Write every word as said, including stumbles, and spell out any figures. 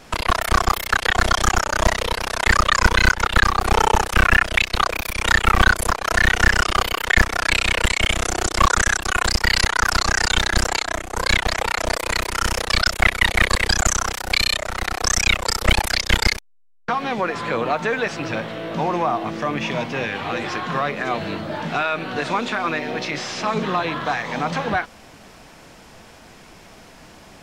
I can't remember what it's called. I do listen to it all the while, I promise you I do. I think it's a great album. Um, there's one track on it which is so laid back, and I talk about